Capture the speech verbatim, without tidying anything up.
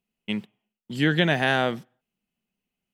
you're going to have